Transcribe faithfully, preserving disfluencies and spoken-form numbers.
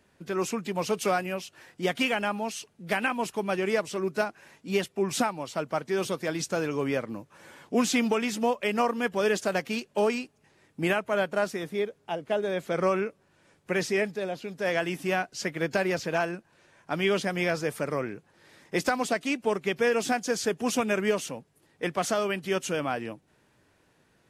de los últimos ocho años, y aquí ganamos, ganamos con mayoría absoluta y expulsamos al Partido Socialista del Gobierno. Un simbolismo enorme poder estar aquí hoy, mirar para atrás y decir, alcalde de Ferrol, presidente de la Xunta de Galicia, secretaria Seral, amigos y amigas de Ferrol. Estamos aquí porque Pedro Sánchez se puso nervioso el pasado veintiocho de mayo.